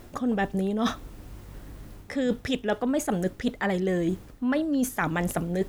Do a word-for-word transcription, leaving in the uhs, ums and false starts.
คนแบบนี้เนาะคือผิดแล้วก็ไม่สำนึกผิดอะไรเลยไม่มีสามัญสำนึก